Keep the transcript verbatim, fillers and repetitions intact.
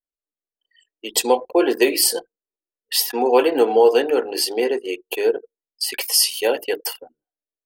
Yettmuqul deg-s s tmuɣli n umuḍin ur nezmir ad yekker seg tesga i t-yeṭṭfen.